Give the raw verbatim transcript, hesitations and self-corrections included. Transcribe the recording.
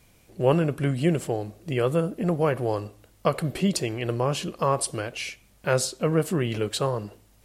One in a blue uniform, the other in a white one, are competing in a martial arts match as a referee looks on.